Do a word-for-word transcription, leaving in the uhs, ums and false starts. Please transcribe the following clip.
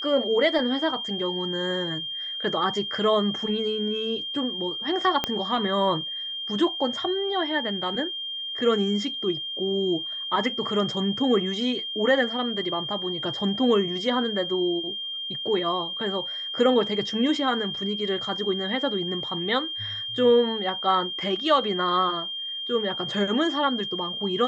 쪼끔 오래된 회사 같은 경우는 그래도 아직 그런 분위니 좀 뭐 행사 같은 거 하면 무조건 참여해야 된다는 그런 인식도 있고 아직도 그런 전통을 유지 오래된 사람들이 많다 보니까 전통을 유지하는 데도 있고요. 그래서 그런 걸 되게 중요시하는 분위기를 가지고 있는 회사도 있는 반면 좀 약간 대기업이나 좀 약간 젊은 사람들도 많고 이런